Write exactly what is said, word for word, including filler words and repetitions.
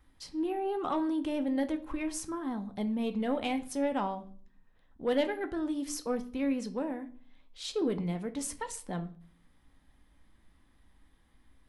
Miriam only gave another queer smile and made no answer at all. Whatever her beliefs or theories were, she would never discuss them.